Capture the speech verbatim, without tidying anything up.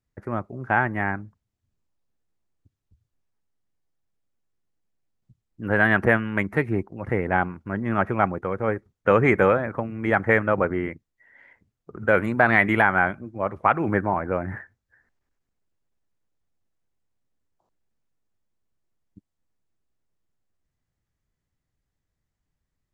Nói chung là cũng khá là nhàn. Thời gian làm thêm mình thích thì cũng có thể làm, nói nhưng nói chung là buổi tối thôi. Tớ thì tớ lại không đi làm thêm đâu, bởi vì đợt những ban ngày đi làm là cũng quá quá đủ mệt mỏi rồi.